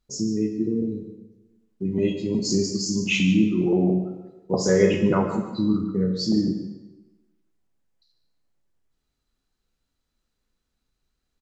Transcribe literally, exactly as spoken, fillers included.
assim, meio que um, tem meio que um sexto sentido, ou consegue adivinhar o futuro, porque não é possível.